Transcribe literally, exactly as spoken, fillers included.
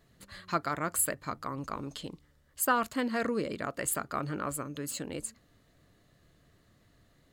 հակառակ սեփական կամքին։ Սա արդեն հեռու է իրատեսական հնազանդությունից։